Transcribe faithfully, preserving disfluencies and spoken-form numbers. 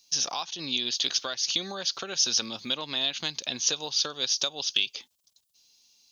This is often used to express humorous criticism of middle management and civil service doublespeak.